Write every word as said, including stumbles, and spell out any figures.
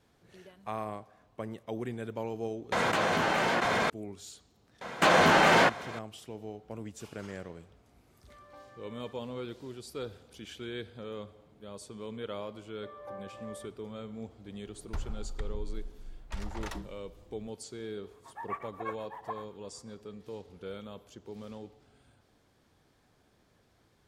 a paní Aury Nedbalovou Puls. Předám slovo panu vicepremiérovi. Dámy a pánové, děkuji, že jste přišli. Já jsem velmi rád, že k dnešnímu světovému dni roztroušené sklerózy můžu pomoci zpropagovat vlastně tento den a připomenout